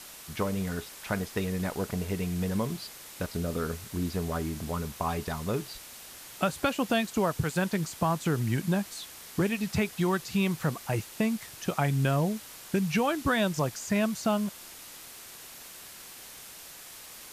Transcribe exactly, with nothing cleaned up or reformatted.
joining or trying to stay in the network and hitting minimums. That's another reason why you'd want to buy downloads. A special thanks to our presenting sponsor, Mutinex. Ready to take your team from I think to I know? Then join brands like Samsung,